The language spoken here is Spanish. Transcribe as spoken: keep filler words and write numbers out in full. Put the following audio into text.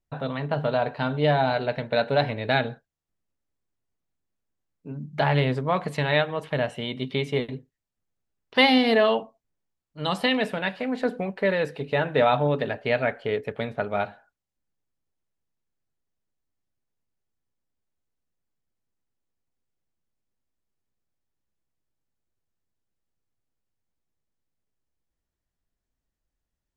La tormenta solar cambia la temperatura general. Dale, supongo que si no hay atmósfera, sí, difícil. Pero, no sé, me suena que hay muchos búnkeres que quedan debajo de la tierra que se pueden salvar.